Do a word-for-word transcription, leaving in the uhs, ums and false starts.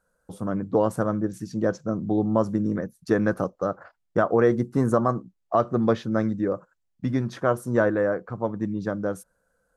olsun, hani doğa seven birisi için gerçekten bulunmaz bir nimet. Cennet hatta. Ya oraya gittiğin zaman aklın başından gidiyor. Bir gün çıkarsın yaylaya, kafamı dinleyeceğim dersin.